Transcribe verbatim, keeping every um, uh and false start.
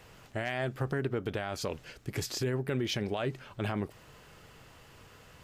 And prepare to be bedazzled, because today we're going to be shedding light on how